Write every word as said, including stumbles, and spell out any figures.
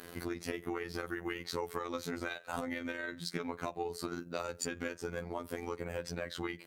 weekly takeaways every week. So for our listeners that hung in there, just give them a couple so, uh, tidbits and then one thing looking ahead to next week.